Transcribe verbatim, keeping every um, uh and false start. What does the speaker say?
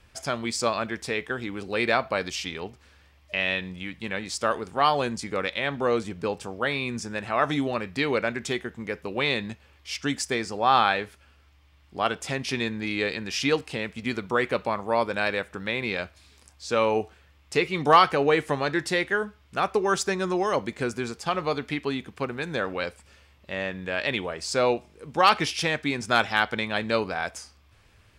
Last time we saw Undertaker, he was laid out by the Shield. And, you you know, you start with Rollins, you go to Ambrose, you build to Reigns, and then however you want to do it, Undertaker can get the win, streak stays alive. A lot of tension in the uh, in the Shield camp. You do the breakup on Raw the night after Mania. So taking Brock away from Undertaker, not the worst thing in the world, because there's a ton of other people you could put him in there with. And uh, anyway, so Brock as champion's not happening. I know that.